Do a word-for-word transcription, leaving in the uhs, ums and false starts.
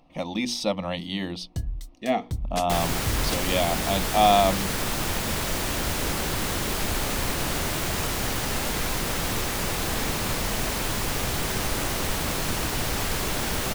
at least seven or eight years. Yeah. Um, so, yeah. I, um,